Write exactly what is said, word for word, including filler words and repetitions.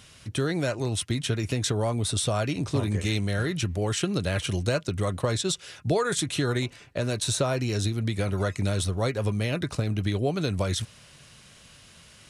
during that little speech that he thinks are wrong with society, including okay. gay marriage, abortion, the national debt, the drug crisis, border security, and that society has even begun to recognize the right of a man to claim to be a woman and vice versa.